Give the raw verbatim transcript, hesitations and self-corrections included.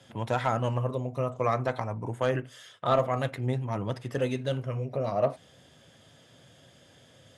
متاحة. أنا النهارده ممكن أدخل عندك على البروفايل أعرف عنك كمية معلومات كتيرة جدًا كان ممكن أعرفها.